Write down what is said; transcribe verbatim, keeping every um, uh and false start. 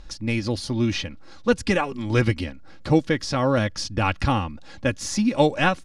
nasal solution. Let's get out and live again. Cofix R X dot com. That's C O F